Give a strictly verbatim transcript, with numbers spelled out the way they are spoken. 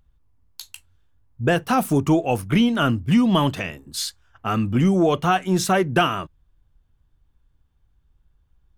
Better photo of green and blue mountains and blue water inside dam.